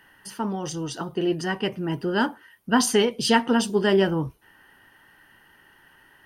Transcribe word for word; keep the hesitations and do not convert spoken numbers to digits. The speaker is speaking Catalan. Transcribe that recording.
Un dels famosos a utilitzar aquest mètode va ser Jack l'Esbudellador.